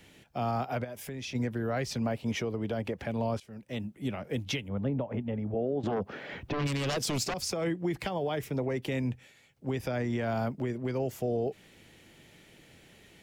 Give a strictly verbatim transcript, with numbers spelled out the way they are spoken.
uh, about finishing every race and making sure that we don't get penalised for, and, you know, and genuinely not hitting any walls or doing any of that sort of stuff. So we've come away from the weekend with a uh, with with all four